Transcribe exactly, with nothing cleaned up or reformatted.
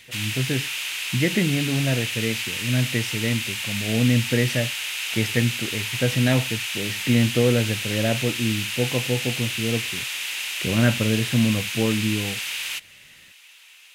Entonces, ya teniendo una referencia, un antecedente como una empresa que está en, tu, que estás en auge, pues tienen todas las de perder Apple y poco a poco considero que, que van a perder ese monopolio